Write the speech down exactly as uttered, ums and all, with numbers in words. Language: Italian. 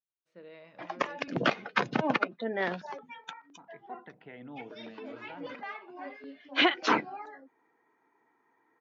Essere uno dei... Oh my goodness. Ma il fatto è che è enorme,